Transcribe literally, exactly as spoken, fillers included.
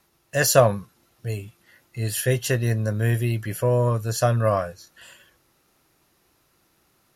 Esomé is featured in the movie "Before the Sunrise".